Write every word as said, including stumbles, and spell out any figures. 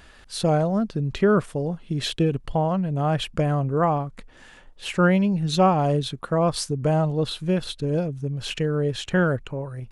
Silent and tearful, he stood upon an ice-bound rock, straining his eyes across the boundless vista of the mysterious territory.